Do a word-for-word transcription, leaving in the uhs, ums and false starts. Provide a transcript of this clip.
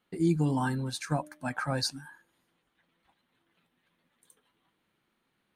The Eagle line was dropped by Chrysler.